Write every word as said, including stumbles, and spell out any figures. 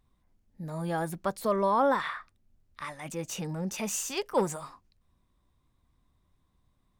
侬要是被捉牢了，阿拉就请侬吃西瓜虫。